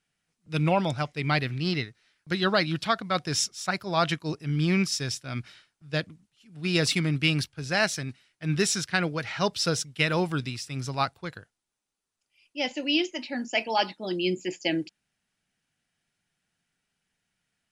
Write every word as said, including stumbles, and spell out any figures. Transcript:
the normal help they might have needed. But you're right. You talk about this psychological immune system that we as human beings possess, and and this is kind of what helps us get over these things a lot quicker. Yeah, so we use the term psychological immune system